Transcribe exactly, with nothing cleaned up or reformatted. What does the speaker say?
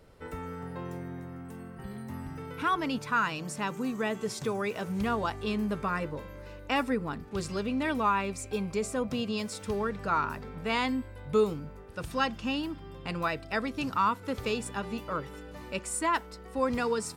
How many times have we read the story of Noah in the Bible? Everyone was living their lives in disobedience toward God. Then, boom, the flood came and wiped everything off the face of the earth, except for Noah's